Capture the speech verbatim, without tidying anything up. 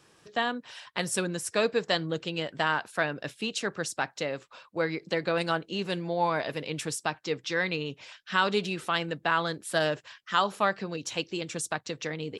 them. And so in the scope of then looking at that from a feature perspective, where they're going on even more of an introspective journey, how did you find the balance of how far can we take the introspective journey, the